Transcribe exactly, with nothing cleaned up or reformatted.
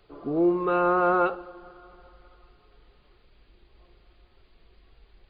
كما